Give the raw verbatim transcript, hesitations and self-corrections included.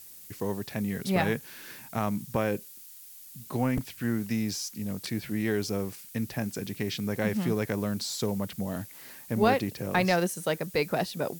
for over ten years, yeah. right? Um, but going through these, you know, two, three years of intense education, like mm-hmm. I feel like I learned so much more and what, more details. I know this is like a big question, but